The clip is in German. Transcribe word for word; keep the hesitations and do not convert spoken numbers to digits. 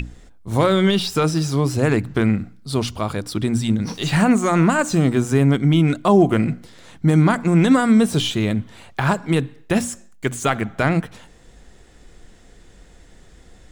Woll mich, dass ich so selig bin, so sprach er zu den Sienen. Ich han San Martin gesehen mit minen Augen. Mir mag nun nimmer Misse schehen. Er hat mir des gesagt Dank,